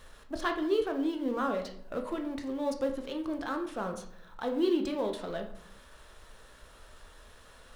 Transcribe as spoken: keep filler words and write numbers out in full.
But I believe I'm legally married, according to the laws both of England and France. I really do, old fellow.